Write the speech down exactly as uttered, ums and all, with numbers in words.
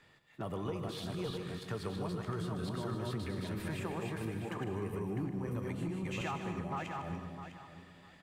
Now, the latest news tells of one person has gone missing during an official opening tour of a new wing of a huge shopping mall.